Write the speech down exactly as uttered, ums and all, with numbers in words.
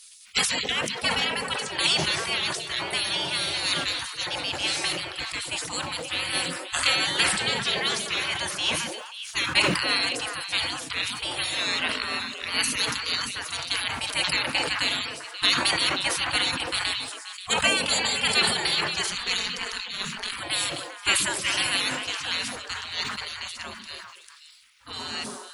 ऐसा लग रहा था कि मेरे में कुछ नई बातें आज सामने आई हैं और पाकिस्तानी मीडिया में उनका काफी शोर मच रहा है। लेफ्टिनेंट जनरल शाहिद अजीज साबिक चीफ ऑफ जनरल स्टाफ भी हैं और आईएसआई जनरल सस्पेंड आर्मी थे कारगिल के दौरान, बाद में नैब के सरबराह भी बने। उनका ये कहना है कि जब वो नैब के सरबराह थे तो उन्होंने फैसल सलाह के खिलाफ मुकदमा बनाने से रोका और